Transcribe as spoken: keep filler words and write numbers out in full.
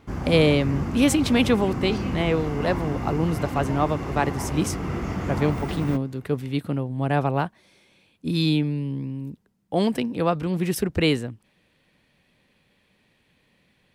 É, e recentemente eu voltei, né, eu levo alunos da fase nova para o Vale do Silício, para ver um pouquinho do que eu vivi quando eu morava lá. E hum, ontem eu abri um vídeo surpresa.